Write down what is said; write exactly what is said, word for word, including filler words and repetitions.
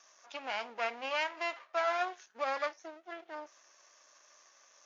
Document the Neanderthals' development simple to